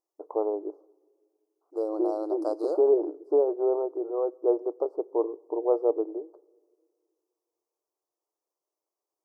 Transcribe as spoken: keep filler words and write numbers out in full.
con ellos. ¿De una, sí, de una calle? Si quiere, sí, ayúdame, yo le, voy, ya le pasé por, por WhatsApp el link.